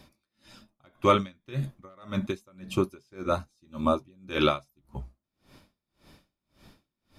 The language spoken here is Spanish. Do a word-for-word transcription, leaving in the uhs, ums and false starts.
Actualmente, raramente están hechos de seda, sino más bien de elástico.